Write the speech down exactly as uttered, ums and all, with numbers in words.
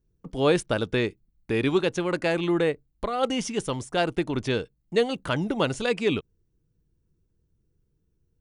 പോയ സ്ഥലത്തെ തെരുവ് കച്ചവടക്കാരിലൂടെ പ്രാദേശിക സംസ്കാരത്തെക്കുറിച്ച് ഞങ്ങൾ കണ്ടു മനസ്സിലാക്കിയല്ലോ.